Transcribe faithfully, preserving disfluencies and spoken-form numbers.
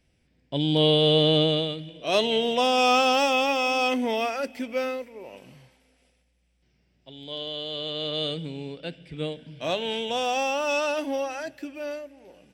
الله الله أكبر الله أكبر الله أكبر